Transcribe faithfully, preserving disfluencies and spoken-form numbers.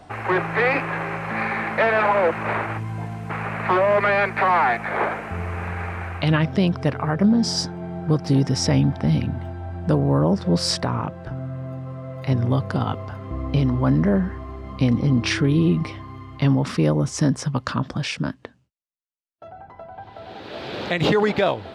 With faith and a hope for all mankind. And I think that Artemis will do the same thing. The world will stop and look up in wonder, in intrigue, and will feel a sense of accomplishment. And here we go.